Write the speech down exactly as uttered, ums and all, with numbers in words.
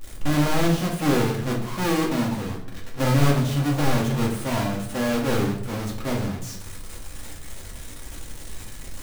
And while she feared her cruel uncle, the more that she desired to go far, far away from his presence.